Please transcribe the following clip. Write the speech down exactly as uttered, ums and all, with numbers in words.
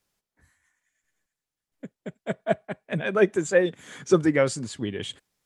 And I'd like to say something else in Swedish.